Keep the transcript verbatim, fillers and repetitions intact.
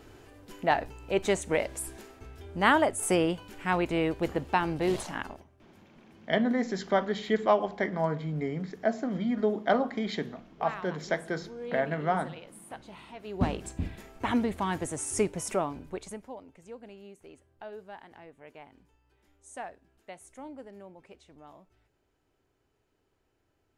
No, it just rips. Now let's see how we do with the bamboo towel. Analysts describe the shift out of technology names as a reload allocation after wow, the sector's really ban and run. It's such a heavy weight. Bamboo fibres are super strong, which is important because you're going to use these over and over again. So they're stronger than normal kitchen roll.